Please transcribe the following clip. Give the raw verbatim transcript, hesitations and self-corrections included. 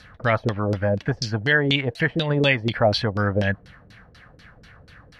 crossover event. This is a very efficiently lazy crossover event.